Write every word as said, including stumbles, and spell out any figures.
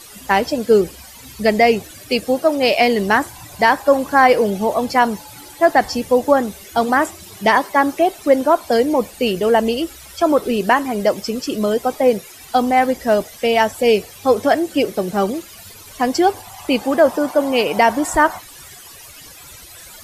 tái tranh cử. Gần đây, tỷ phú công nghệ Elon Musk đã công khai ủng hộ ông Trump. Theo tạp chí Phố Quân, ông Musk đã cam kết quyên góp tới một tỷ đô la Mỹ cho một ủy ban hành động chính trị mới có tên America pê a xê, hậu thuẫn cựu Tổng thống. Tháng trước, tỷ phú đầu tư công nghệ David Sacks